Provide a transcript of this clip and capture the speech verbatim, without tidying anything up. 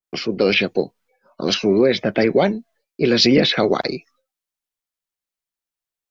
al sud del Japó, el sud-oest de Taiwan i les illes Hawaii.